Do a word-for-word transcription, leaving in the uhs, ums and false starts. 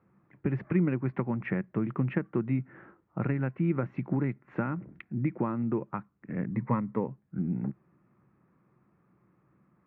per esprimere questo concetto, il concetto di relativa sicurezza di, quando, eh, di quanto mh,